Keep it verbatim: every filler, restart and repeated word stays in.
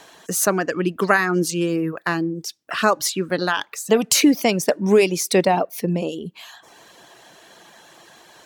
somewhere that really grounds you and helps you relax. There were two things that really stood out for me.